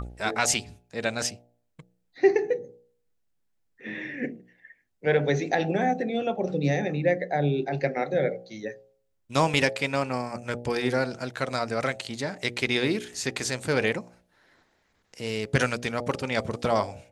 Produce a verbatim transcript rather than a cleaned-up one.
A- Así, eran así. Pero pues sí, ¿alguna vez has tenido la oportunidad de venir a- al, al Carnaval de Barranquilla? No, mira que no, no, no he podido ir al, al Carnaval de Barranquilla. He querido ir, sé que es en febrero, eh, pero no he tenido la oportunidad por trabajo.